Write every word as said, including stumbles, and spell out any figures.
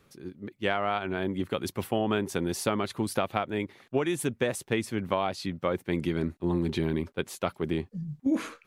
Yarra, and, and you've got this performance and there's so much cool stuff happening. What is the best piece of advice you've both been given along the journey that stuck with you? Oof.